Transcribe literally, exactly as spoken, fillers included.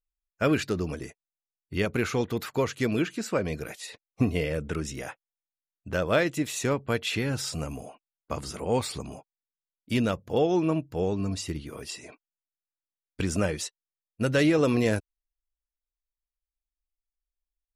А вы что думали? Я пришел тут в кошки-мышки с вами играть? Нет, друзья. Давайте все по-честному, по-взрослому и на полном-полном серьезе. Признаюсь, надоело мне